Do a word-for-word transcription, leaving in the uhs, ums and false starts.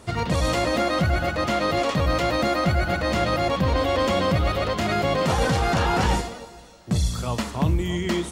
Ukravani